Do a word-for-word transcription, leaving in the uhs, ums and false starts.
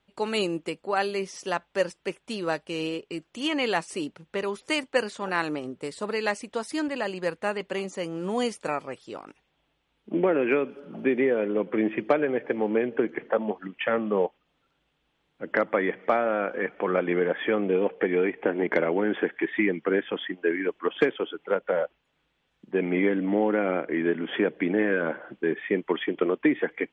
comente cuál es la perspectiva que eh, tiene la C I P, pero usted personalmente, sobre la situación de la libertad de prensa en nuestra región. Bueno, yo diría lo principal en este momento y que estamos luchando a capa y espada es por la liberación de dos periodistas nicaragüenses que siguen presos sin debido proceso. Se trata de Miguel Mora y de Lucía Pineda de cien por ciento Noticias, que